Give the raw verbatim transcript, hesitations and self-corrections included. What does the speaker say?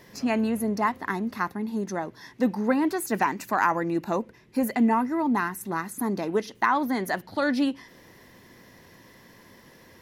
T N News in Depth, I'm Catherine Hadro. The grandest event for our new pope, his inaugural mass last Sunday, which thousands of clergy,